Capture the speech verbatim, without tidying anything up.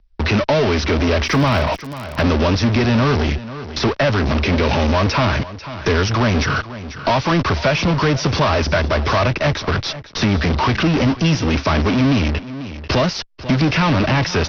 can always go the extra mile, and the ones who get in early so everyone can go home on time. There's Grainger, offering professional-grade supplies backed by product experts so you can quickly and easily find what you need. Plus, you can count on access